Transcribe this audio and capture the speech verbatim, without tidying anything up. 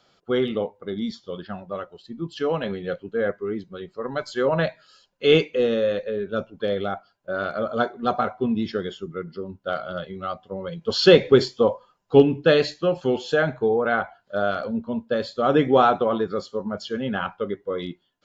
quello previsto, diciamo, dalla Costituzione, quindi la tutela del pluralismo di informazione e eh, la tutela, eh, la, la par condicio che è sopraggiunta eh, in un altro momento. Se questo contesto fosse ancora eh, un contesto adeguato alle trasformazioni in atto che poi